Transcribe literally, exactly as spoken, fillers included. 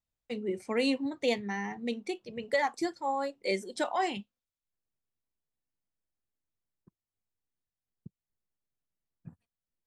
Mình hủy free không mất tiền mà. Mình thích thì mình cứ đặt trước thôi để giữ chỗ ấy.